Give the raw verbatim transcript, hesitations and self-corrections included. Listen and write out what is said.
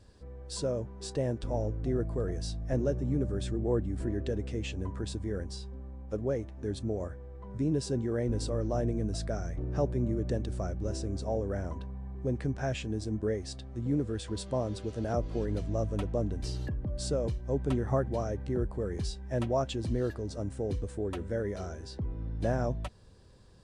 So, stand tall, dear Aquarius, and let the universe reward you for your dedication and perseverance. But wait, there's more. Venus and Uranus are aligning in the sky, helping you identify blessings all around. When compassion is embraced, the universe responds with an outpouring of love and abundance. So, open your heart wide, dear Aquarius, and watch as miracles unfold before your very eyes. Now,